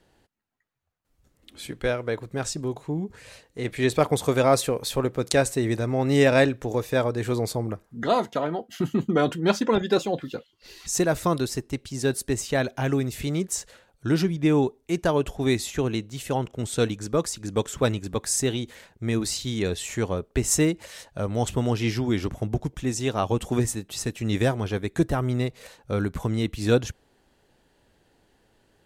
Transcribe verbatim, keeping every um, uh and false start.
Super, bah écoute, merci beaucoup. Et puis j'espère qu'on se reverra sur, sur le podcast et évidemment en I R L pour refaire des choses ensemble. Grave, carrément. bah, en tout, merci pour l'invitation en tout cas. C'est la fin de cet épisode spécial Halo Infinite. Le jeu vidéo est à retrouver sur les différentes consoles Xbox, Xbox One, Xbox Series, mais aussi euh, sur euh, P C. Euh, moi en ce moment j'y joue et je prends beaucoup de plaisir à retrouver cet, cet univers. Moi j'avais que terminé euh, le premier épisode.